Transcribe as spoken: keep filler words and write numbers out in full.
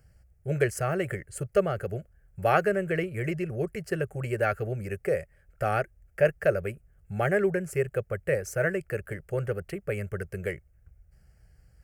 உங்கள் சாலைகள் சுத்தமாகவும், வாகனங்களை எளிதில் ஓட்டிச் செல்லக்கூடியதாகவும் இருக்க தார், கற்கலவை, மணலுடன் சேர்க்கப்பட்ட சரளைக் கற்கள் போன்றவற்றைப் பயன்படுத்துங்கள்.